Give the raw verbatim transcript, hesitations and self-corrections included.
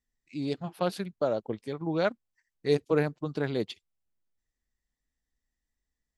y es más fácil para cualquier lugar, es por ejemplo un tres leches.